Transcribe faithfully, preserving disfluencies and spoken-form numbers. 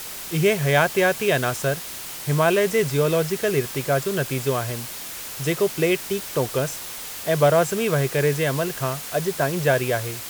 इहे हयातियाती अनासर हिमालय जे जियोलॉजिकल इर्तिक़ा जो नतीजो आहिनि, जेको प्लेट टीकटोंकस ऐं बरॉज़मी वहिकरे जे अमलु खां अॼु ताईं जारी आहे।